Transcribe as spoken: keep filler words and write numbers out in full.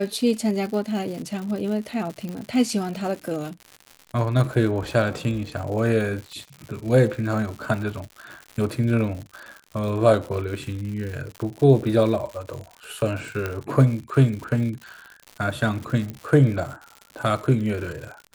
有去参加过他的演唱会，因为太好听了，太喜欢他的歌了。哦，那可以，我下来听一下。我也我也平常有看这种，有听这种呃外国流行音乐，不过比较老了都，算是 Queen Queen Queen 啊，像 Queen Queen 的，他 Queen 乐队的。